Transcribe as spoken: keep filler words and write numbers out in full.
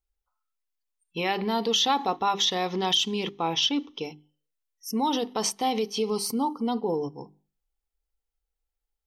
И одна душа, попавшая в наш мир по ошибке, сможет поставить его с ног на голову.